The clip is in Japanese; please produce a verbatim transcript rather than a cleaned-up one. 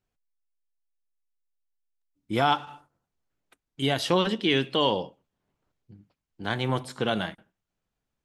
いや、いや、正直言うと、何も作らない。